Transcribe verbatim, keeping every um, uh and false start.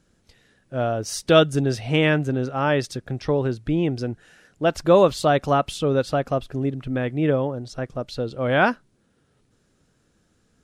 uh, studs in his hands and his eyes to control his beams, and lets go of Cyclops so that Cyclops can lead him to Magneto, and Cyclops says, "Oh yeah?"